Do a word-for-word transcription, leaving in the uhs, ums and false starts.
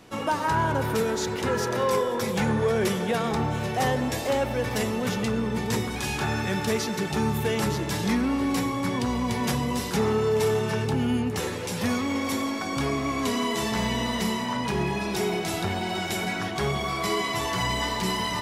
By the first kiss, oh, you were young and everything was new. Impatient to do things that you couldn't do.